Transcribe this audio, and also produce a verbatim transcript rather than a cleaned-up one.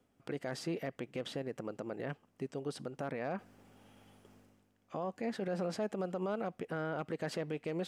aplikasi Epic Games-nya nih teman-teman ya. Ditunggu sebentar ya. Oke, sudah selesai teman-teman aplikasi Epic Games